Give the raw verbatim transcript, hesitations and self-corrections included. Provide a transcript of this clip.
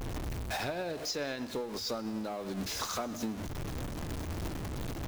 Ha-tt-an tuḍsa-nneɣ deg texxamt